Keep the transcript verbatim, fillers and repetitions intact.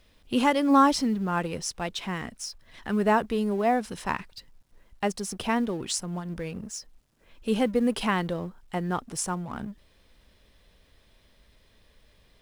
He had enlightened Marius by chance, and without being aware of the fact, as does a candle which someone brings. He had been the candle, and not the someone.